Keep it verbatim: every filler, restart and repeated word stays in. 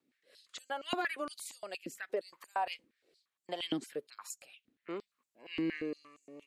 C'è una nuova rivoluzione che sta per entrare nelle nostre tasche. Mm? Mm,